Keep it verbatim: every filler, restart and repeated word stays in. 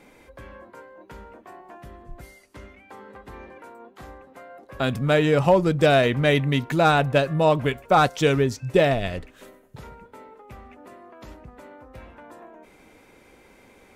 And Mayor Holiday made me glad that Margaret Thatcher is dead.